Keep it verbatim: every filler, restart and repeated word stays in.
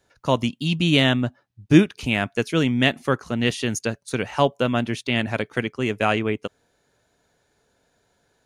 called the E B M Boot Camp that's really meant for clinicians to sort of help them understand how to critically evaluate the